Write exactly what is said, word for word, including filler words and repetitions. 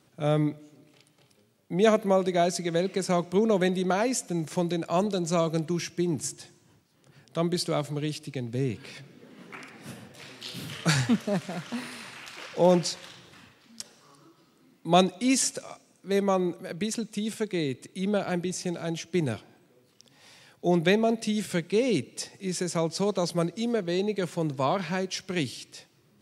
Ähm, mir hat mal die geistige Welt gesagt, Bruno, wenn die meisten von den anderen sagen, du spinnst, dann bist du auf dem richtigen Weg. Und man ist, wenn man ein bisschen tiefer geht, immer ein bisschen ein Spinner. Und wenn man tiefer geht, ist es halt so, dass man immer weniger von Wahrheit spricht,